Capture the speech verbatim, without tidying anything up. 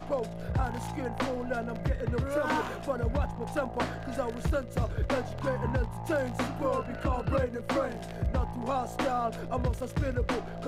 both out of skin full and I'm getting them temper. Trying to watch my temper, cause I was center. Educate and entertain, superb, be calm, brain and frame. Not too hostile, I'm most hospitable.